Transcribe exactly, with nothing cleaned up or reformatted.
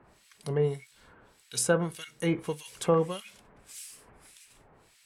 I mean, the seventh and eighth of October.